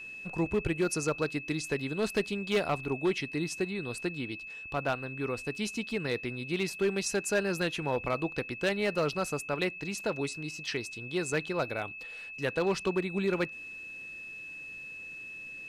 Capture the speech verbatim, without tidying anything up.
Крупы придется заплатить триста девяносто тенге, а в другой четыреста девяносто девять. По данным Бюро статистики, на этой неделе стоимость социально значимого продукта питания должна составлять триста восемьдесят шесть тенге за килограмм. Для того, чтобы регулировать